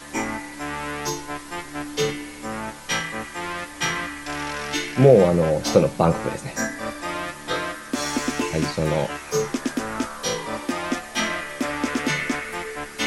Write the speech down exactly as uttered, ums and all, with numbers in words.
もうあの首都のバンコクですね。最初の